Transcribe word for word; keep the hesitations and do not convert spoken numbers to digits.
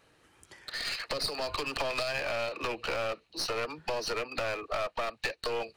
បាទសូមអរគុណផងដែរលោកសរឹមបងសរឹមដែលបានតាក់ទង